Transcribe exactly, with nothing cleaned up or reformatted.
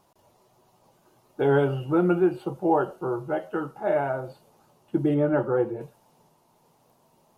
There is limited support for vector paths to be integrated.